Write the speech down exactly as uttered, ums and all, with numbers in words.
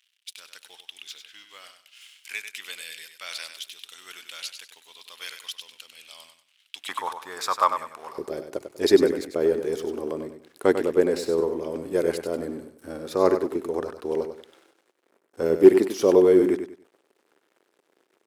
sitä, että kohtuullisen hyvää. Retkiveneilijät pääsääntöisesti, jotka hyödyntää sitten koko tuota verkostoa, mitä meillä on tukikohtia ja satamien puolelta. Että esimerkiksi Päijänteen suunnalla niin kaikilla veneseuroilla on järjestää niin saaritukikohdat tuolla virkistysalueen